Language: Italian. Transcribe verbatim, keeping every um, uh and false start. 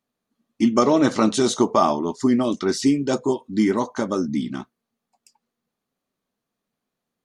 Il barone Francesco Paolo fu inoltre sindaco di Roccavaldina.